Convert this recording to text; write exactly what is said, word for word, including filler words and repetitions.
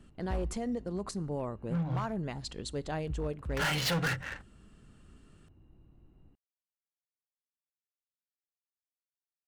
and I attended the Luxembourg with oh. Modern Masters, which I enjoyed greatly.